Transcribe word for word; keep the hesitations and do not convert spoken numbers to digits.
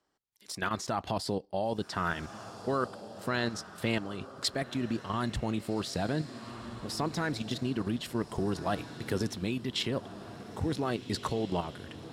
It's nonstop hustle all the time. Work, friends, family expect you to be on twenty-four seven. Well, sometimes you just need to reach for a Coors Light because it's made to chill. Coors Light is cold lagered,